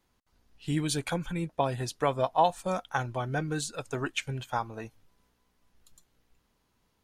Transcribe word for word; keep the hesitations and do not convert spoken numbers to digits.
He was accompanied by his brother Arthur and by members of the Richmond family.